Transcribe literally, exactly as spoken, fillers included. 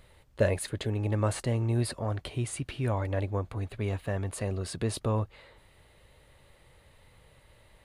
Thanks for tuning in to Mustang News on K C P R ninety-one point three F M in San Luis Obispo.